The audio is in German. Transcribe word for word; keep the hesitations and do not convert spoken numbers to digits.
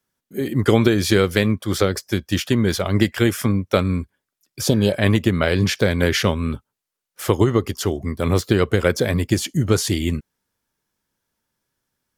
Im Grunde ist ja, wenn du sagst, die Stimme ist angegriffen, dann sind ja einige Meilensteine schon vorübergezogen. Dann hast du ja bereits einiges übersehen.